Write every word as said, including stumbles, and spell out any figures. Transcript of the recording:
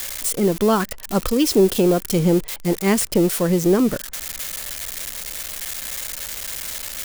In a block, a policeman came up to him and asked him for his number.